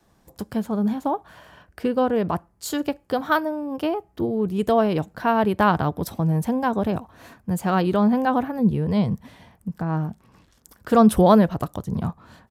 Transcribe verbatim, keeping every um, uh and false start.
어떻게 해서든 해서 그거를 맞추게끔 하는 게 또 리더의 역할이다라고 저는 생각을 해요. 근데 제가 이런 생각을 하는 이유는 그러니까 그런 조언을 받았거든요.